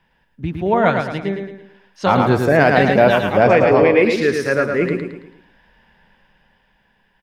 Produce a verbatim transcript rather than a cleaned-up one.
before us, nigga. So I'm just saying, I think that's, that's like the way they should set up. They